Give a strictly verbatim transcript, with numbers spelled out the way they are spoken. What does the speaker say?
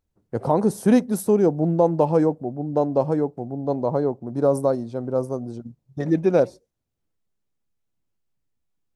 Ya kanka sürekli soruyor. Bundan daha yok mu? Bundan daha yok mu? Bundan daha yok mu? Biraz daha yiyeceğim, biraz daha yiyeceğim. Delirdiler.